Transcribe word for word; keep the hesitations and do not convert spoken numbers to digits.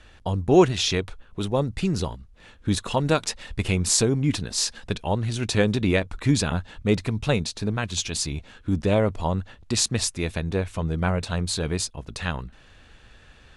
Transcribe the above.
On board his ship was one Pinzon, whose conduct became so mutinous that on his return to Dieppe, Cousin made complaint to the magistracy, who thereupon dismissed the offender from the maritime service of the town.